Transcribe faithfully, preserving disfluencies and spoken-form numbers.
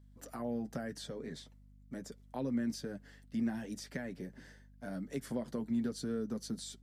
het altijd zo is. Met alle mensen die naar iets kijken. Um, ik verwacht ook niet dat ze, dat ze het